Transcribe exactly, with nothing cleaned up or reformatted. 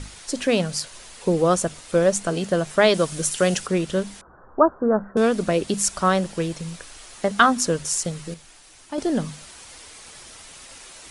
Citrinus, who was at first a little afraid of the strange creature, was reassured by its kind greeting, and answered simply, "I don't know."